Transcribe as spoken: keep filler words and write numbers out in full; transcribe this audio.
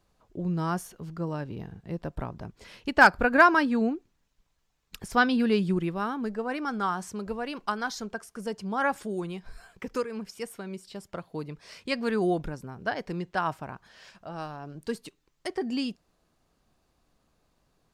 у нас в голове. Это правда. Итак, программа Ю. С вами Юлия Юрьева. Мы говорим о нас, мы говорим о нашем, так сказать, марафоне, который мы все с вами сейчас проходим. Я говорю образно, да, это метафора. То есть это длительность.